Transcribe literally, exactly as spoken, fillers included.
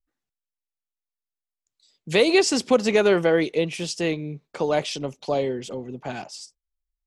Vegas has put together a very interesting collection of players over the past